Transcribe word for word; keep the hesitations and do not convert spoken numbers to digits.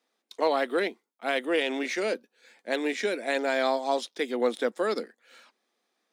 Oh, I agree. I agree, and we should. And we should. And I, I'll, I'll take it one step further.